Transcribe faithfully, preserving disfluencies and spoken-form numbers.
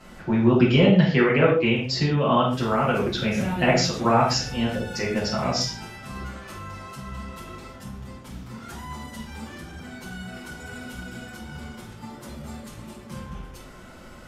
We will begin. Here we go. Game two on Dorado between X-Rocks and Dignitas.